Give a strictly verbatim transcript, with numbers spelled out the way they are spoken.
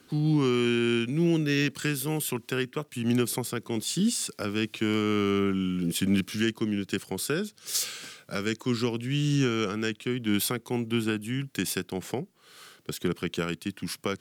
coup, euh, nous, on est présents sur le territoire depuis mille neuf cent cinquante-six, avec, euh, c'est une des plus vieilles communautés françaises, avec aujourd'hui euh, un accueil de cinquante-deux adultes et sept enfants, parce que la précarité ne touche pas